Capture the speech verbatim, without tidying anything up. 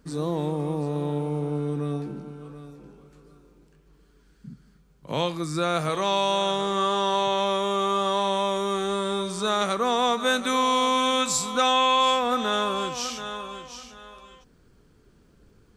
زارم آق زهرا زهرا به دوستانش